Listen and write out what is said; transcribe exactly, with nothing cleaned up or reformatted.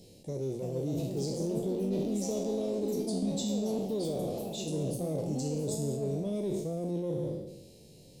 Karolina Călătorină Izabela Laurețu Vicii Moldova și în partii generos nevoie mare fanilor